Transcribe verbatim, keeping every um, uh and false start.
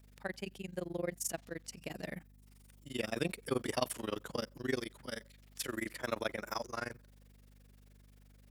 partaking the Lord's Supper together. Yeah, I think it would be helpful real quick, really quick to read kind of like an outline